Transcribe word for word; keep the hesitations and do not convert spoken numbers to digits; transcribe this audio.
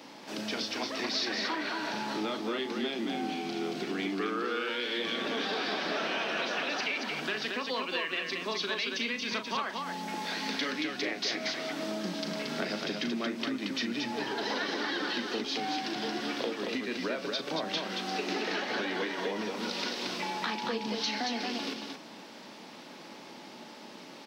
Just what they say. The brave men of the Green Beret. There's a couple over there dancing closer than eighteen inches apart. Dirty dancing. I have to do my duty, Judy. Keep those overheated rabbits apart. Will you wait for me? I'd wait an eternity.